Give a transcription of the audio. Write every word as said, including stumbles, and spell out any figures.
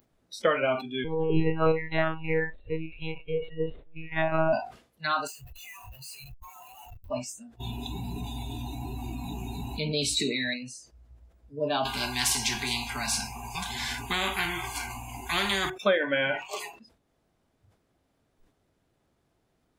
started out to do. Oh, you know you're down here, so you can't get to this, you know? No, this is the capital, so you probably place them in these two areas without the messenger being present. Well, um, on your player mat,